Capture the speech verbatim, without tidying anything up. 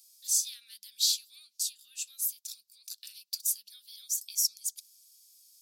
Merci à Madame Chiron qui rejoint cette rencontre avec toute sa bienveillance et son esprit.